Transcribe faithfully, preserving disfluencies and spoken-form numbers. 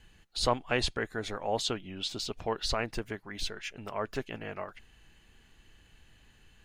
Some icebreakers are also used to support scientific research in the Arctic and Antarctic.